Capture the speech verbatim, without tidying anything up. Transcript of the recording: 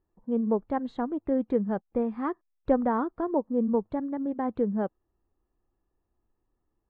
một nghìn một trăm sáu mươi tư trường hợp T H, trong đó có một nghìn một trăm năm mươi ba trường hợp